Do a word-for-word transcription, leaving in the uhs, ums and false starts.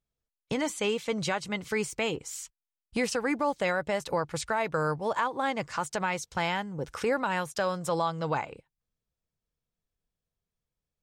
in a safe and judgment-free space. Your Cerebral therapist or prescriber will outline a customized plan with clear milestones along the way.